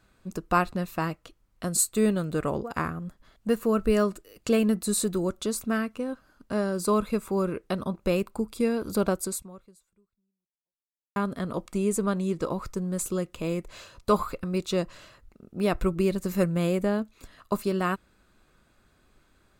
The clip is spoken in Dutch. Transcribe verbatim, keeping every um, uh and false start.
de partner vaak een steunende rol aan. Bijvoorbeeld kleine tussendoortjes maken, uh, zorgen voor een ontbijtkoekje, zodat ze 's morgens vroeg gaan en op deze manier de ochtendmisselijkheid toch een beetje ja, proberen te vermijden. Of je laat